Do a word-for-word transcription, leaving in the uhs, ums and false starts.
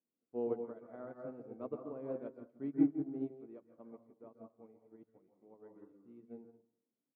Forward Brett Harrison is another player that's intriguing to me for the upcoming two thousand twenty-three twenty-four regular season.